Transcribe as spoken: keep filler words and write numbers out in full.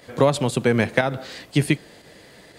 próximo ao supermercado, que fica